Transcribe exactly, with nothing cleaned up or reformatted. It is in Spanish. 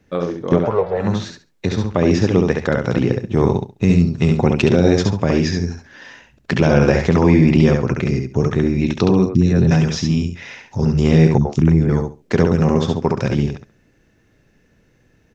Yo por lo menos esos países los descartaría. Yo en, en cualquiera de esos países, la verdad es que no viviría porque, porque vivir todos los días del año así, con nieve, con frío, yo creo que no lo soportaría.